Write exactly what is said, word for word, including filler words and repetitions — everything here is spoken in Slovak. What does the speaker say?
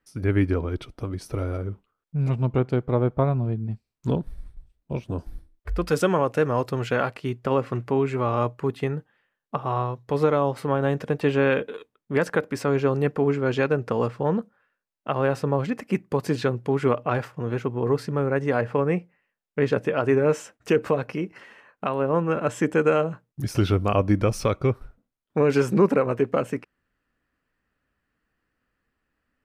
nevidel, čo tam vystrájajú. Možno preto je práve paranoidný. No, možno. Toto je zaujímavá téma o tom, že aký telefon používa Putin. A pozeral som aj na internete, že viackrát písali, že on nepoužíva žiaden telefon, ale ja som mal vždy taký pocit, že on používa iPhone, vieš, lebo Rusi majú radi iPhony, vieš, a tie Adidas, tepláky, ale on asi teda... Myslíš, že má Adidas ako? Môže znútra má tie pásiky.